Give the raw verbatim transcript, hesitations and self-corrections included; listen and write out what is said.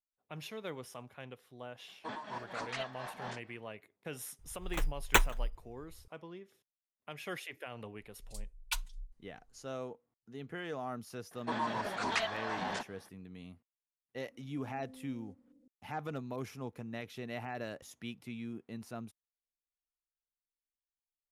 I'm sure there was some kind of flesh regarding that monster, maybe like because some of these monsters have like cores, I believe. I'm sure she found the weakest point. Yeah, so the Imperial Arms system in this was very interesting to me. It, you had to have an emotional connection. It had to speak to you in some